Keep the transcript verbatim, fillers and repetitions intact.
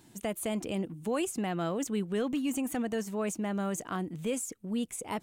that sent in voice memos. We will be using some of those voice memos on this week's episode.